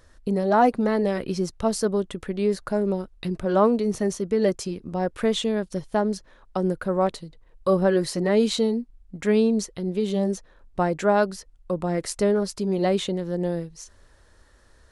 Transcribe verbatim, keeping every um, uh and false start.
In a like manner, it is possible to produce coma and prolonged insensibility by pressure of the thumbs on the carotid, or hallucination, dreams, and visions by drugs or by external stimulation of the nerves.